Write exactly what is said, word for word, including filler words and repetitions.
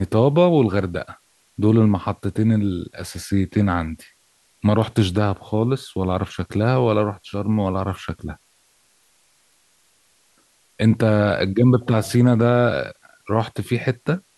طابة والغردقة، دول المحطتين الأساسيتين عندي. ما روحتش دهب خالص، ولا أعرف شكلها، ولا روحت شرم ولا أعرف شكلها. أنت الجنب بتاع سينا ده رحت فيه حتة؟